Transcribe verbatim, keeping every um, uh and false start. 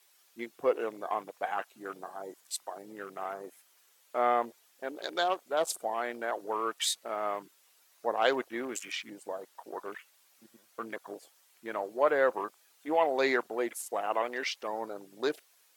You put it on the back of your knife, spine of your knife. Um, and and that, that's fine. That works. Um, what I would do is just use like quarters mm-hmm. or nickels, you know, whatever. If you want to lay your blade flat on your stone and lift